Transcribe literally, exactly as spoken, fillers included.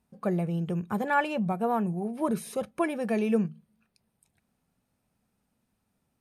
கொள்ள வேண்டும். அதனாலேயே பகவான் ஒவ்வொரு சொற்பொழிவுகளிலும்